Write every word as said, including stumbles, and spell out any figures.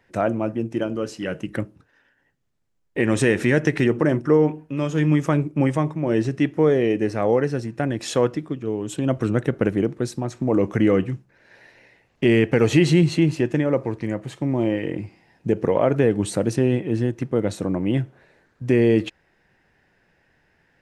tal, más bien tirando asiática. Eh, no sé, fíjate que yo, por ejemplo, no soy muy fan, muy fan como de ese tipo de, de sabores así tan exóticos. Yo soy una persona que prefiere pues más como lo criollo. Eh, pero sí, sí, sí, sí he tenido la oportunidad pues como de, de probar, de degustar ese, ese tipo de gastronomía. De